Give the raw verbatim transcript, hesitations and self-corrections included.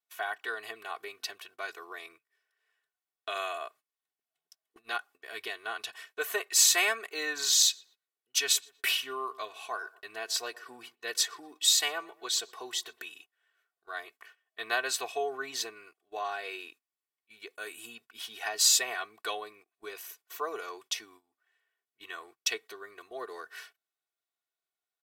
factor in him not being tempted by the ring. Uh, not again, not t- the thing. Sam is just pure of heart, and that's like who that's who Sam was supposed to be, right? And that is the whole reason why uh, he he has Sam going with Frodo to, you know, take the ring to Mordor.